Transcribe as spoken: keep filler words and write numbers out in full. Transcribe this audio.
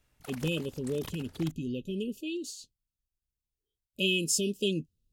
again, with a real kind of creepy look on their face. And something